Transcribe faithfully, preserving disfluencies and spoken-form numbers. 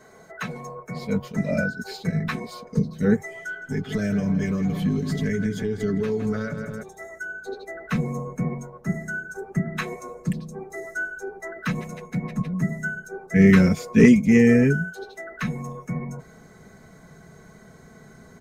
Centralized exchanges. Okay. They plan on being on the few exchanges. Here's their roadmap. They got staking.